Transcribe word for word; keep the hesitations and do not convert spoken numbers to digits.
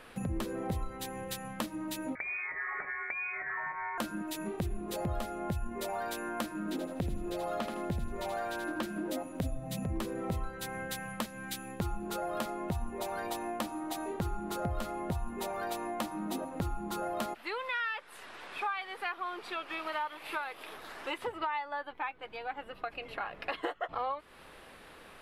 Children without a truck. This is why I love the fact that Diego has a fucking truck. Oh.